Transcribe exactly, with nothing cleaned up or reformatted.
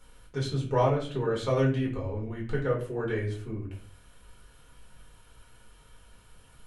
This has brought us to our southern depot, and we pick up four days' food.